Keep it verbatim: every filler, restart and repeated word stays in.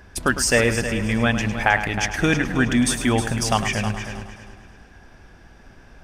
Experts say that the new engine package could reduce fuel consumption